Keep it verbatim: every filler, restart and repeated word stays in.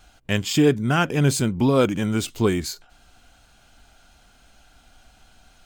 and shed not innocent blood in this place.